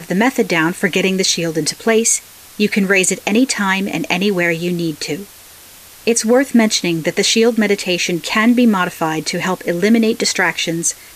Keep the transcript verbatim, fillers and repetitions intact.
the method down for getting the shield into place, you can raise it anytime and anywhere you need to. It's worth mentioning that the shield meditation can be modified to help eliminate distractions